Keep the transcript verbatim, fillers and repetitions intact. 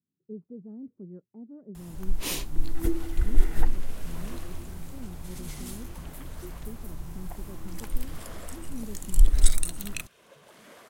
is designed for your ever-evolving safety.